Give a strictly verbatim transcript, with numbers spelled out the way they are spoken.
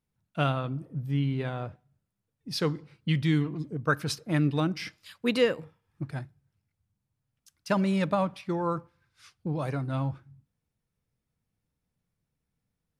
Um, the uh, so you do breakfast and lunch? We do. Okay. Tell me about your, oh, I don't know,